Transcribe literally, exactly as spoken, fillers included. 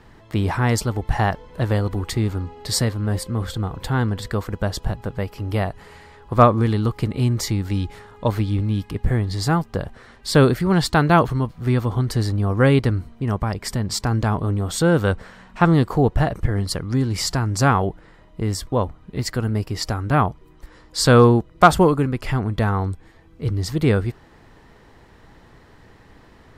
the highest level pet available to them to save the most, most amount of time and just go for the best pet that they can get, without really looking into the other unique appearances out there. So if you want to stand out from the other hunters in your raid, and, you know, by extent stand out on your server, having a core pet appearance that really stands out is, well, it's going to make it stand out. So that's what we're going to be counting down in this video. If you